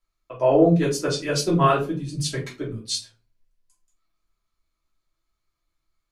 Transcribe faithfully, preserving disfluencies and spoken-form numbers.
Erbauung jetzt das erste Mal für diesen Zweck benutzt.